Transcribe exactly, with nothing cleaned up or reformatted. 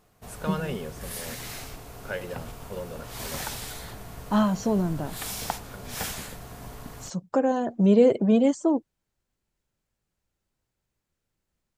使わないんよ、その階段ほとんどなくて。ああ、そうなんだ。そっから見れ、見れそう